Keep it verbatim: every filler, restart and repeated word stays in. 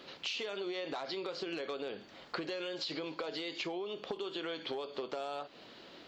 취한 후에 낮은 것을 내거늘 그대는 지금까지 좋은 포도주를 두었도다.